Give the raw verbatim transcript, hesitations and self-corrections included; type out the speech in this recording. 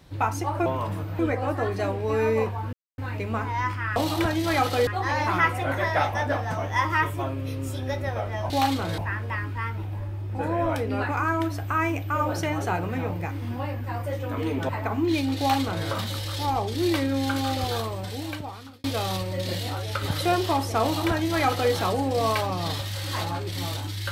白色區區域嗰度就會點啊？好，咁啊應該有對黑色區嗰度就誒黑色線嗰度就光能反彈翻嚟㗎。哦，原來個 I R sensor 咁樣用㗎。感應光感應光能啊！哇，好嘢喎，好好玩啊呢度。雙膊手咁啊應該有對手㗎喎。